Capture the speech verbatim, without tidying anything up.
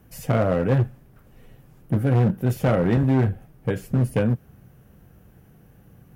Sele. Du får hente selen, du. Høstens den.